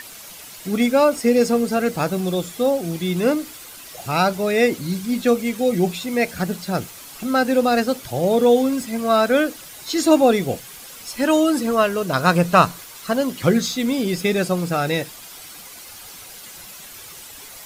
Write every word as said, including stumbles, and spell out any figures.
우리가 세례성사를 받음으로써 우리는 과거에 이기적이고 욕심에 가득 찬, 한마디로 말해서 더러운 생활을 씻어버리고 새로운 생활로 나가겠다 하는 결심이 이 세례성사 안에